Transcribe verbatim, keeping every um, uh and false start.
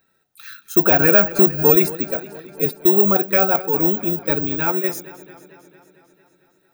Su carrera futbolística estuvo marcada por un interminables